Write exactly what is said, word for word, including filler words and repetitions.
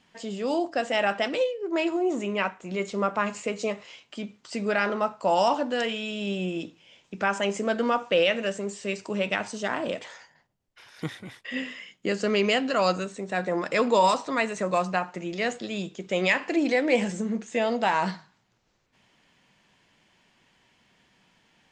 Tijuca, assim, era até meio, meio ruinzinha a trilha. Tinha uma parte que você tinha que segurar numa corda e, e passar em cima de uma pedra, assim, se você escorregasse já era. E eu sou meio medrosa, assim, sabe? Tem uma- Eu gosto, mas assim, eu gosto da trilha ali, que tem a trilha mesmo pra você andar.